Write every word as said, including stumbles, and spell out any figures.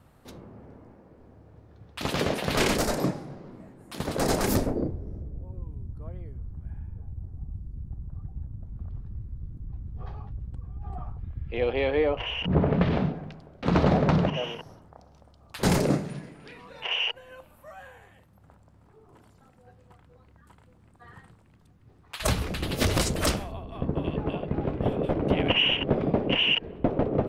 Heal, heal, heal.